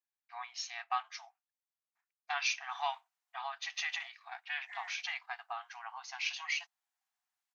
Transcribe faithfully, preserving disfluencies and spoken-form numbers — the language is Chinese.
提供一些帮助。但是然后然后这这这一块，这是导师这一块的帮助，然后像师兄师